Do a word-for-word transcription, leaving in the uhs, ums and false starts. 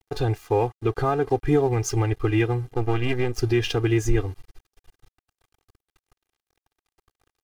weiterhin vor, lokale Gruppierungen zu manipulieren, um Bolivien zu destabilisieren.